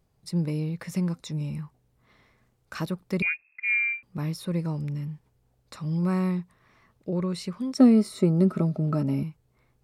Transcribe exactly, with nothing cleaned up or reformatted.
지금 매일 그 생각 중이에요. 가족들이 말소리가 없는 정말 오롯이 혼자일 수 있는 그런 공간에